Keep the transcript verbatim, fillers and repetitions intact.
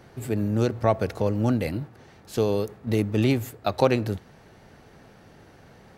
In Nur prophet called Ngundeng, so they believe, according to